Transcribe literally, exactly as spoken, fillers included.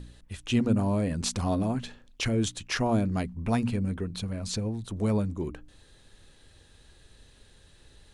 If Jim and I and Starlight chose to try and make blank immigrants of ourselves, well and good.